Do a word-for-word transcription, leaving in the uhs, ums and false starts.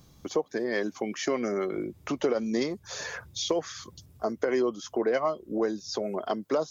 sorte, elle fonctionne toute l'année, sauf en période scolaire où elles sont en place